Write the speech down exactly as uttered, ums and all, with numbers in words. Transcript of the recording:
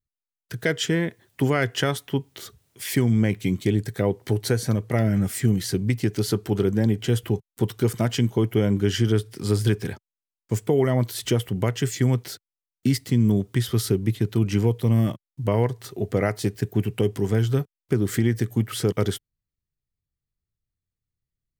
Така че това е част от филммейкинг или така от процеса на правене на филми. Събитията са подредени често по такъв начин, който е ангажиращ за зрителя. В по-голямата си част обаче филмът истинно описва събитията от живота на Бауърд, операциите, които той провежда, педофилите, които са арестувани.